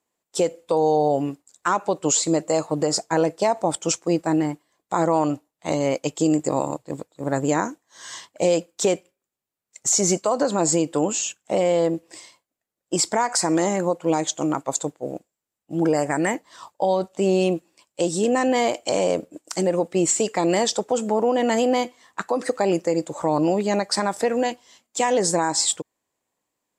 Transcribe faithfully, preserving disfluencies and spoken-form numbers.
και το, από τους συμμετέχοντες αλλά και από αυτούς που ήταν παρόν ε, εκείνη τη, τη, τη βραδιά ε, και συζητώντας μαζί τους ε, εισπράξαμε, εγώ τουλάχιστον από αυτό που μου λέγανε, ότι γίνανε, ε, ενεργοποιηθήκανε στο πώς μπορούν να είναι ακόμη πιο καλύτεροι του χρόνου για να ξαναφέρουν και άλλες δράσεις του.